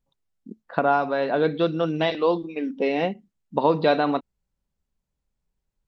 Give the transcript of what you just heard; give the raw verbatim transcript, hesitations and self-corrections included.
खराब है। अगर जो नो- नए लोग मिलते हैं बहुत ज्यादा